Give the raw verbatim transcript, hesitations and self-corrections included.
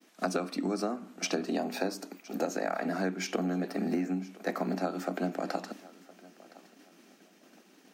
Als er auf die Uhr sah, stellte Jan fest, dass er eine halbe Stunde mit dem Lesen der Kommentare verplempert hatte.